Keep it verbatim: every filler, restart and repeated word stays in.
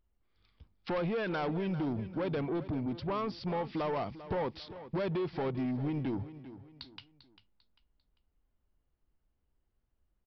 For here na window where them open with one small flower pot where they for the window.